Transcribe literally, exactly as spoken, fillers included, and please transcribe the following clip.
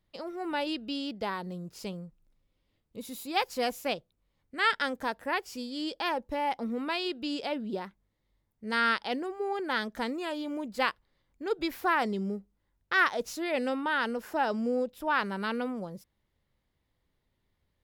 nhoma yi bi da ne nkyɛn. Nsusuiɛ kyerɛ sɛ, na anka krakye yi ɛrepɛ nhoma yi bi awia, na ɛno mu na nkanea yi mu gya no bi faa ne mu, a akyire no maa no faa mu toaa nananom wɔn nsa.